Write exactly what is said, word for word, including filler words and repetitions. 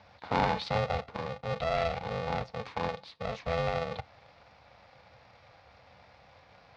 For Silver Point, Midway, and Northern France was renamed.